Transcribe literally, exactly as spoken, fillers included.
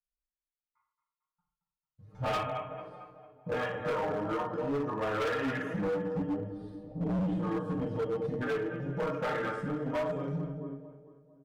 É, então, o meu medo maior é esse, né? Que o senhor simplesmente grande pode estar assim,